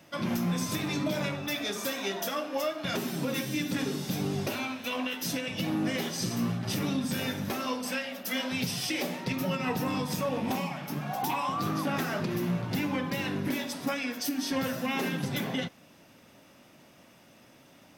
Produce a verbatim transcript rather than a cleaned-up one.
The city one of them niggas say you don't want nothing, but if you do, I'm gonna tell you this: truths and vogues ain't really shit. You wanna roll so hard all the time. You and that bitch playing Too Short rhymes. If you